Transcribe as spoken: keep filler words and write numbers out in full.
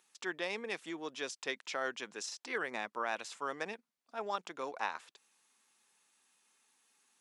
Mister Damon, if you will just take charge of the steering apparatus for a minute, I want to go aft.